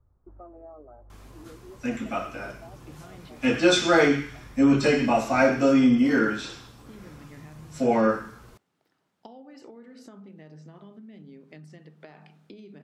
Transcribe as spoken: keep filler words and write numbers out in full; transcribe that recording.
Think about that. At this rate, it would take about five billion years for... Always order something that is not on the menu and send it back, even